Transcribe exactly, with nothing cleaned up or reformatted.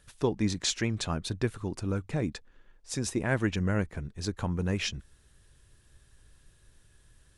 thought these extreme types are difficult to locate, since the average American is a combination.